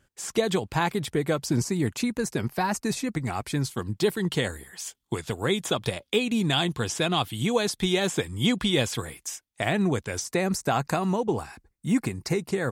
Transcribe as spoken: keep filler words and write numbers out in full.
Schedule package pickups and see your cheapest and fastest shipping options from different carriers, with rates up to eighty-nine percent off U S P S and U P S rates. And with the Stamps dot com mobile app, you can take care of